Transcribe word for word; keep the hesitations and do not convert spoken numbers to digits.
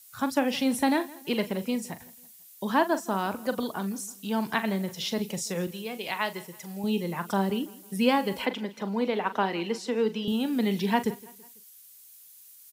خمسة وعشرين سنة إلى ثلاثين سنة. وهذا صار قبل أمس يوم أعلنت الشركة السعودية لإعادة التمويل العقاري زيادة حجم التمويل العقاري للسعوديين من الجهات